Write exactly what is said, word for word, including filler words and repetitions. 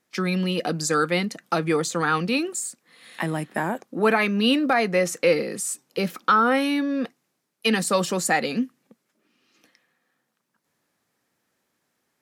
extremely observant of your surroundings. I like that. What I mean by this is if I'm in a social setting,